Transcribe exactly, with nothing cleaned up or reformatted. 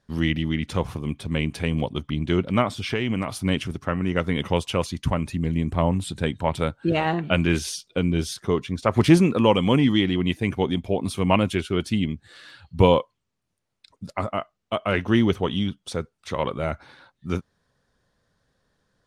really, really tough for them to maintain what they've been doing. And that's a shame, and that's the nature of the Premier League. I think it cost Chelsea twenty million pounds to take Potter yeah. and his and his coaching staff, which isn't a lot of money, really, when you think about the importance of a manager to a team. But I, I, I agree with what you said, Charlotte, there. The